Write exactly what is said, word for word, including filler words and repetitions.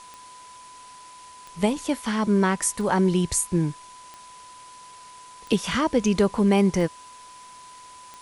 Welche Farben magst du am liebsten? Ich habe die Dokumente.